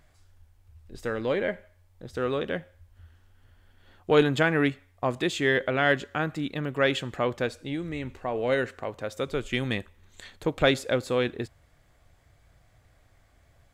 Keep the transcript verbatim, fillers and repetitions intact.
Is there a lighter? Is there a lighter? While in January of this year, a large anti-immigration protest, you mean pro-Irish protest, that's what you mean, took place outside its